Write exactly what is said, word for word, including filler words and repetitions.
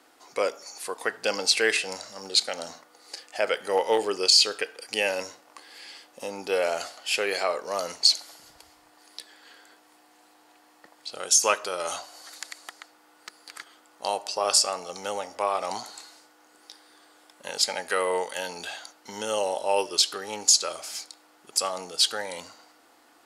But for a quick demonstration, I'm just going to have it go over this circuit again and uh, show you how it runs. So I select a all plus on the milling bottom, and it's going to go and mill all this green stuff that's on the screen.